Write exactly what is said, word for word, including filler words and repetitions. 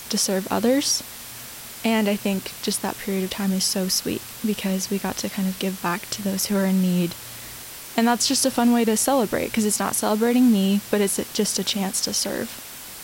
to serve others. And I think just that period of time is so sweet because we got to kind of give back to those who are in need. And that's just a fun way to celebrate because it's not celebrating me, but it's just a chance to serve.